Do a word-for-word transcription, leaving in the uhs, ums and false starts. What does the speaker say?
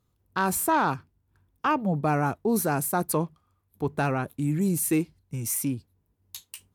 asaa amụbara ụzọ asatọ pụtara iri ise na isii.